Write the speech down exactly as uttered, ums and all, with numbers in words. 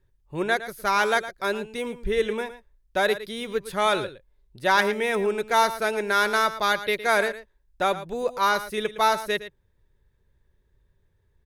हुनक सालक अन्तिम फिल्म तरकीब छल, जाहिमे हुनका सङ्ग नाना पाटेकर, तब्बू आ शिल्पा शेट्टी छलीह।